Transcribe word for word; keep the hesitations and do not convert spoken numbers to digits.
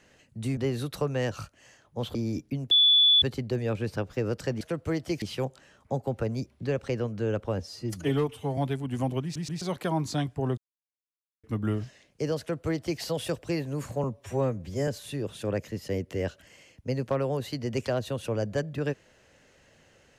du des Outre-mer. On se dit une petite demi-heure juste après votre édition politique en compagnie de la présidente de la province sud. Et l'autre rendez-vous du vendredi, six heures quarante-cinq pour le rythme bleu. Et dans ce club politique, sans surprise, nous ferons le point, bien sûr, sur la crise sanitaire. Mais nous parlerons aussi des déclarations sur la date du référendum.